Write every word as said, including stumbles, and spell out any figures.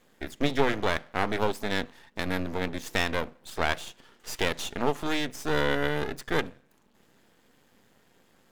It's me, Jordan Black. I'll be hosting it, and then we're gonna do stand-up slash sketch, and hopefully it's uh it's good.